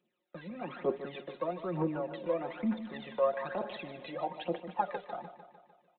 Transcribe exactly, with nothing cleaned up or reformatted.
siebenundvierzig bis neunzehnhundertneunundfünfzig war Karatschi die Hauptstadt von Pakistan.